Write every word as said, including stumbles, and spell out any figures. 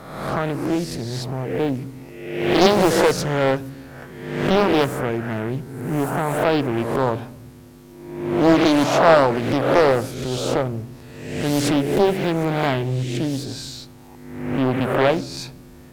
kind of greeting this might be. The angel said to her, "Do not be afraid, Mary, you have found favour with God. You will be with child and give birth to a son, and you shall give him the name Jesus. He will be great